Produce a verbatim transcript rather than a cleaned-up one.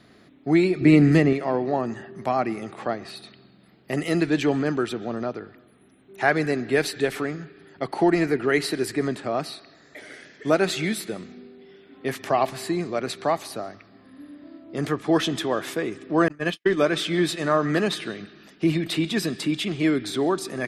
We, being many, are one body in Christ, and individual members of one another, having then gifts differing according to the grace that is given to us, let us use them. If prophecy, let us prophesy in proportion to our faith. We're in ministry, let us use in our ministering. He who teaches in teaching, he who exhorts in